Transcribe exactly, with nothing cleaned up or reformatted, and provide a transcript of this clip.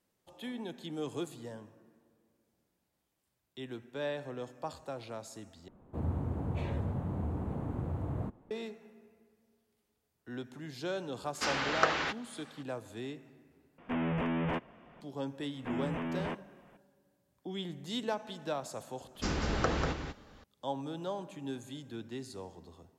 fortune qui me revient. » Et le père leur partagea ses biens. Et le plus jeune rassembla tout ce qu'il avait pour un pays lointain où il dilapida sa fortune en menant une vie de désordre.